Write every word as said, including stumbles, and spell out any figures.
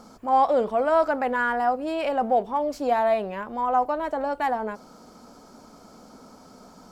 มออื่นเขาเลิกกันไปนานแล้วพี่ไอ้ระบบห้องเชียร์อะไรอย่างเงี้ยมอเราก็น่าจะเลิกได้แล้วนะ